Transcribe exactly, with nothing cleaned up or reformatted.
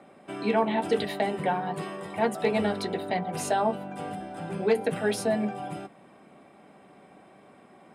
You don't have to defend God. God's big enough to defend himself with the person